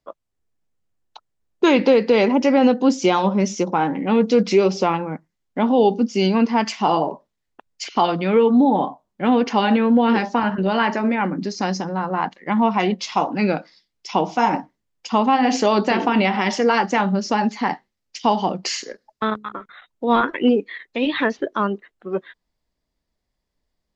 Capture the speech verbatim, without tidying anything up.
对对对，它这边的不咸，我很喜欢，然后就只有酸味儿。然后我不仅用它炒炒牛肉末，然后炒完牛肉末还放了很多辣椒面儿嘛，就酸酸辣辣的。然后还炒那个炒饭，炒饭的时候再放点韩式辣酱和酸菜，超好吃。啊，哇，你，诶，还是，嗯，不不，